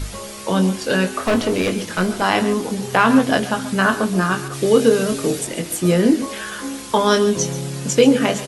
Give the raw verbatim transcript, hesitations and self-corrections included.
und äh, kontinuierlich dranbleiben und damit einfach nach und nach große Wirkung zu erzielen. Und deswegen heißt